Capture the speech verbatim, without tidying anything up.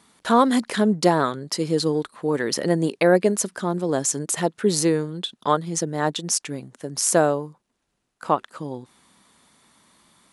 Tom had come down to his old quarters, and in the arrogance of convalescence had presumed on his imagined strength, and so caught cold.